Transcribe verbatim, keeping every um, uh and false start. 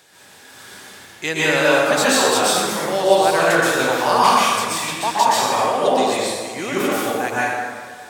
In the epistle lesson from Paul's letter to the Colossians, he talks about all these beautiful,